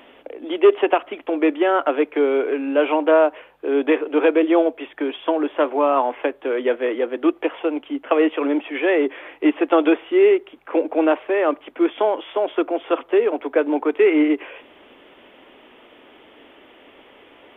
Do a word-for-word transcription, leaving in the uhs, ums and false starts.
l'idée de cet article tombait bien avec euh, l'agenda euh, de, de rébellion, puisque sans le savoir, en fait, il euh, y avait, il y avait d'autres personnes qui travaillaient sur le même sujet, et, et c'est un dossier qui, qu'on, qu'on a fait un petit peu sans, sans se concerter, en tout cas de mon côté, et